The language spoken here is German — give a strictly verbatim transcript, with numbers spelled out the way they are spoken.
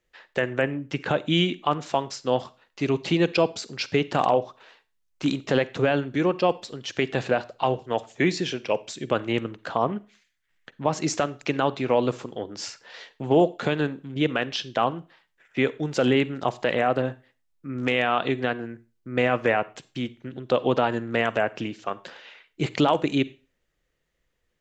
Denn wenn die K I anfangs noch die Routinejobs und später auch die intellektuellen Bürojobs und später vielleicht auch noch physische Jobs übernehmen kann, was ist dann genau die Rolle von uns? Wo können wir Menschen dann für unser Leben auf der Erde mehr irgendeinen Mehrwert bieten und, oder einen Mehrwert liefern? Ich glaube eben,